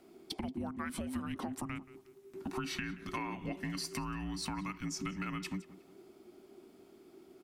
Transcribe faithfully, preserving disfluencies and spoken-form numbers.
One I felt very comforted. Appreciate uh, walking us through sort of that incident management.